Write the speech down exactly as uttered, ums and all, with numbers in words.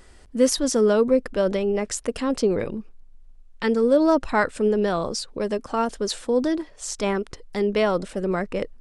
This was a low brick building next to the counting room, and a little apart from the mills, where the cloth was folded, stamped, and baled for the market.